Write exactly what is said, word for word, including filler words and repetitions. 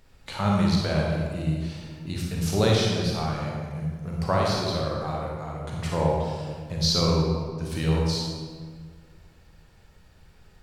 economy is bad, if inflation is high, and prices are out of, out of control, and so the fields